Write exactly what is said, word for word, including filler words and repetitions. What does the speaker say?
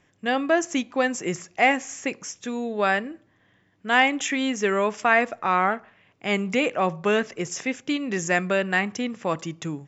Number sequence is S six two one nine three zero five R and date of birth is fifteen December nineteen forty two.